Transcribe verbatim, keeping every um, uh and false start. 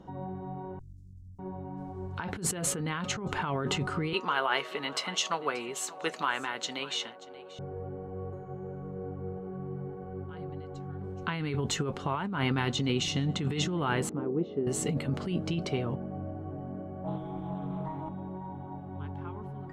I possess a natural power to create my life in intentional ways with my imagination. I am able to apply my imagination to visualize my wishes in complete detail.